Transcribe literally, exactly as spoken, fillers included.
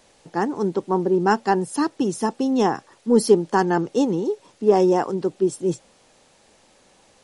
Kan untuk memberi makan sapi-sapinya. Musim tanam ini, biaya untuk bisnis